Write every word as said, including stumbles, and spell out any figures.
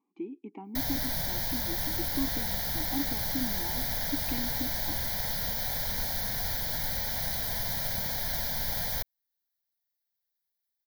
est un établissement public de coopération intercommunale de qualité trois.